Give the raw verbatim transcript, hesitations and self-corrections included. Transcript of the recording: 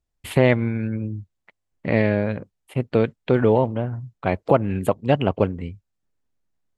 xem ờ, thế tôi tôi đố ông đó, cái quần rộng nhất là quần gì?